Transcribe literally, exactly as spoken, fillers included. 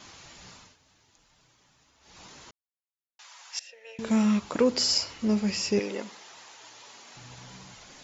Семейка Крудс. Новоселье.